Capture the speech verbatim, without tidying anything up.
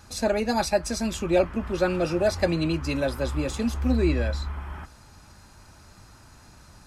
Servei de massatge sensorial proposant mesures que minimitzin les desviacions produïdes.